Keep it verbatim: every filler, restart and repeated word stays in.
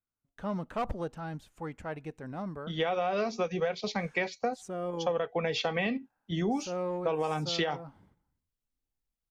come a couple of times before you try to get their number. Hi ha dades de diverses enquestes so, sobre coneixement i ús so del valencià. Uh,